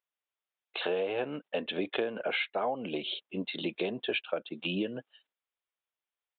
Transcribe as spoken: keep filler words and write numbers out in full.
Krähen entwickeln erstaunlich intelligente Strategien,